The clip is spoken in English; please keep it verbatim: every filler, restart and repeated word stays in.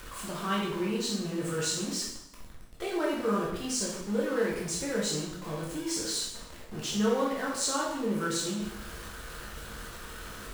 the high degrees in universities, they labor on a piece of literary conspiracy called a thesis, which no one outside the university